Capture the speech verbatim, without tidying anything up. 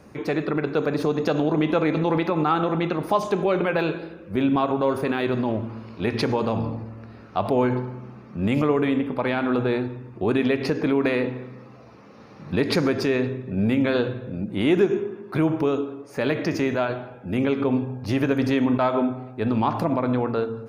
ചരിത്രമെടുത്ത് പരിശോധിച്ച നൂറ് മീറ്റർ, ഇരുന്നൂറ് മീറ്റർ, നാനൂറ് metre first gold medal Wilma റുഡോൾഫിനായിരുന്നു. ലക്ഷ്യബോധം. അപ്പോൾ നിങ്ങളോട് എനിക്ക് പറയാനുള്ളത്, ഒരു ലക്ഷ്യത്തിലൂടെ ലക്ഷ്യം വെച്ച് നിങ്ങൾ ഏത് ഗ്രൂപ്പ് സെലക്ട് ചെയ്താൽ നിങ്ങൾക്കും ജീവിത വിജയമുണ്ടാകും എന്ന് മാത്രം പറഞ്ഞുകൊണ്ട്